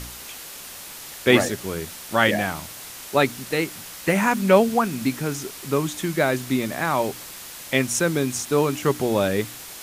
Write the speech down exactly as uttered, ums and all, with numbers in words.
basically, right, right yeah. now. Like, they they have no one because those two guys being out and Simmons still in triple A.